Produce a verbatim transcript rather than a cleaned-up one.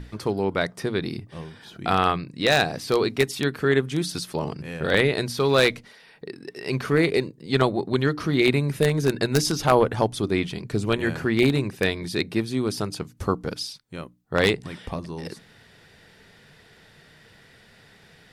frontal lobe activity. Oh, sweet. Um, yeah, so it gets your creative juices flowing, yeah. right? And so like, and create, and you know, when you're creating things, and, and this is how it helps with aging, because when yeah. you're creating things, it gives you a sense of purpose. Yep. Right? Like puzzles.